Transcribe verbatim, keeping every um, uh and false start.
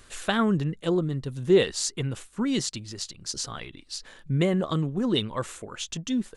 found an element of this in the freest existing societies. Men unwilling are forced to do things.